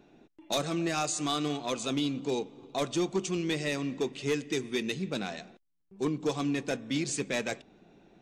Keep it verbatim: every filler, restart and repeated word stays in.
और हमने आसमानों और जमीन को और जो कुछ उनमें है उनको खेलते हुए नहीं बनाया, उनको हमने तदबीर से पैदा किया।